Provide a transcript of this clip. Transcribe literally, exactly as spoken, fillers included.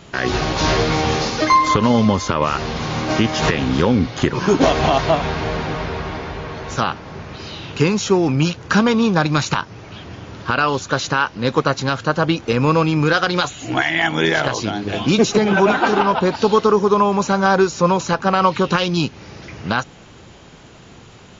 その重さは いってんよんキロ。さあ、検証みっかめになりました。腹をすかした猫たちが再び獲物に群がります。しかし いってんごリットルのペットボトルほどの重さがあるその魚の巨体にな